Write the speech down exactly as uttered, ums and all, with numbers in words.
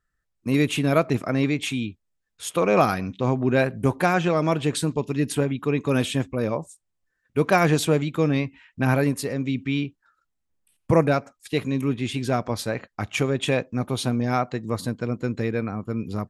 největší narrativ a největší storyline toho bude, dokáže Lamar Jackson potvrdit své výkony konečně v playoff, dokáže své výkony na hranici M V P prodat v těch nejdůležitějších zápasech a čověče, na to jsem já teď vlastně tenhle ten týden a ten, záp-